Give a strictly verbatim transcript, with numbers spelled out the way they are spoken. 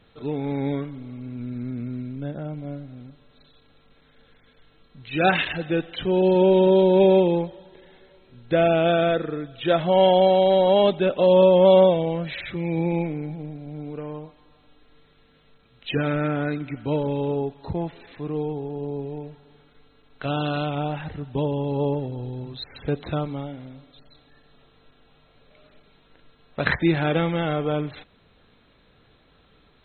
نعم جهد تو در جهاد عاشورا جنگ با کفر و قهر با ستم است. وقتی حرم اول